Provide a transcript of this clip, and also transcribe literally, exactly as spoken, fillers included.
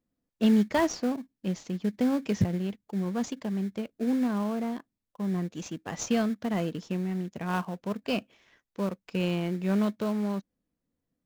En mi caso, este, yo tengo que salir como básicamente una hora con anticipación para dirigirme a mi trabajo. ¿Por qué? Porque yo no tomo